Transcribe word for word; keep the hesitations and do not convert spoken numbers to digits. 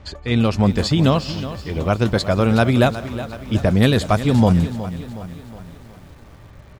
En Los Montesinos, el hogar del pescador en la vila, y también el espacio Mon